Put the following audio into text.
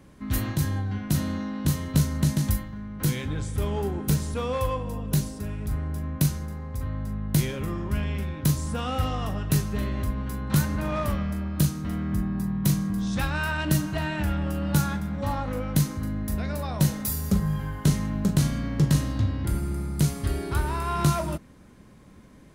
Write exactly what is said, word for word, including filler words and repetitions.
When your soul is so the same, it'll rain a sunny day. I know, shining down like water. Sing along.